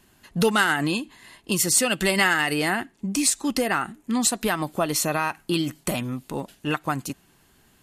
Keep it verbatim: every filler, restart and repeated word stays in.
Domani, in sessione plenaria, discuterà, non sappiamo quale sarà il tempo, la quantità.